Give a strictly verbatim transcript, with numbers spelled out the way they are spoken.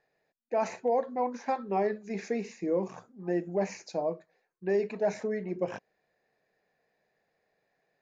Gall fod mewn rhannau'n ddiffeithiwch neu'n welltog, neu gyda llwyni bychan.